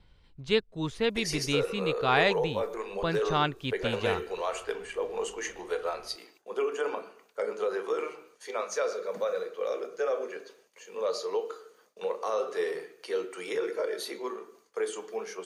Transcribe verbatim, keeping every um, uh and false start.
जे कुसै बी बदेसी निकाय दी पन्छान कीती जा। Modelul german, care într-adevăr finanțează campania electorală de la buget și nu lasă loc unor alte cheltuieli care, sigur, presupun și o